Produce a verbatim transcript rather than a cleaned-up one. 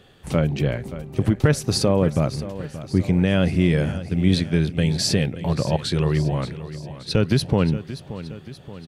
phone jack. If we press the solo button, we can now hear the music that is being sent onto auxiliary one. So at this point,